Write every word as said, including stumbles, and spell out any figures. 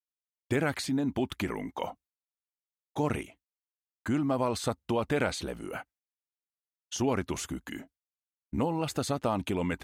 Teräksinen putkirunko. Kori. Kylmävalssattua teräslevyä. Suorituskyky. Nollasta sataan kilometriä